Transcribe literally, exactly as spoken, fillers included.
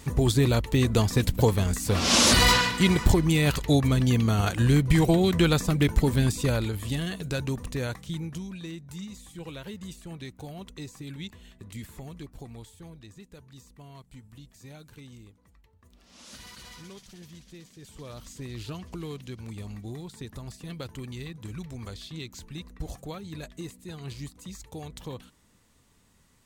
poser la paix dans cette province. Une première au Maniema. Le bureau de l'Assemblée provinciale vient d'adopter à Kindu l'édit sur la reddition des comptes et celui du Fonds de promotion des établissements publics et agréés. Notre invité ce soir, c'est Jean-Claude Muyambo. Cet ancien bâtonnier de Lubumbashi explique pourquoi il a esté en justice contre